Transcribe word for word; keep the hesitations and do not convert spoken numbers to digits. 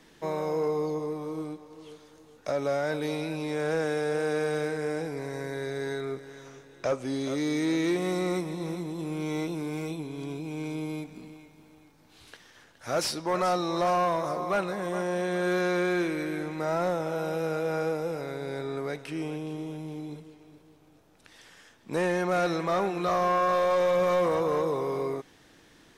العلي العظيم حسبنا الله ونعم الوكيل نعم المولى